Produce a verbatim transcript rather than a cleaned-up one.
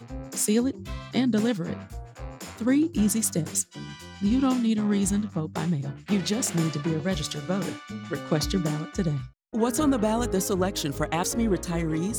seal it, and deliver it. Three easy steps. You don't need a reason to vote by mail. You just need to be a registered voter. Request your ballot today. What's on the ballot this election for A F S C M E retirees?